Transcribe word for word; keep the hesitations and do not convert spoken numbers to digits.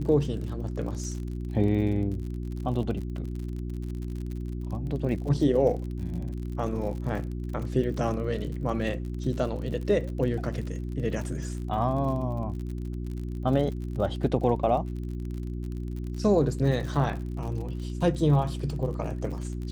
コーヒーにハマってます。へー。ハンドドリップ。ハンドドリップ。コーヒーを、うん、あの、はい、あのフィルターの上に豆ひいたのを入れてお湯かけて入れるやつです。ああ。豆はひくところから？そうですね。はい。あの最近はひくところからやってます。